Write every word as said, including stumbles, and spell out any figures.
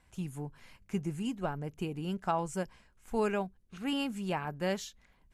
que, devido à matéria em causa, foram reenviadas